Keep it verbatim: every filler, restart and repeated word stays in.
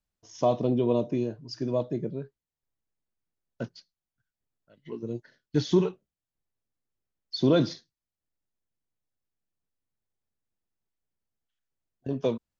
सात रंग जो बनाती है उसकी तो बात नहीं कर रहे? अच्छा, हाइड्रोजन रंग। जो सूर सूरज। नहीं तो